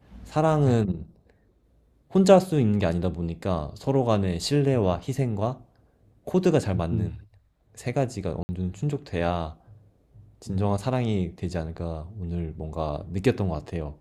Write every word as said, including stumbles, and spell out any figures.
사랑은 혼자 할 수 있는 게 아니다 보니까 서로 간의 신뢰와 희생과 코드가 잘 맞는 음, 세 가지가 어느 정도 충족돼야 진정한 사랑이 되지 않을까 오늘 뭔가 느꼈던 것 같아요.